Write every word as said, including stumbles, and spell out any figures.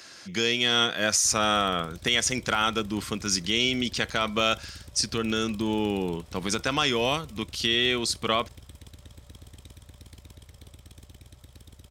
ganha essa... tem essa entrada do fantasy game que acaba se tornando talvez até maior do que os próprios